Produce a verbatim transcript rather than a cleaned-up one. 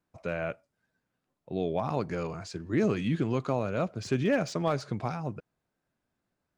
that a little while ago. And I said, really? You can look all that up? I said, yeah, somebody's compiled that.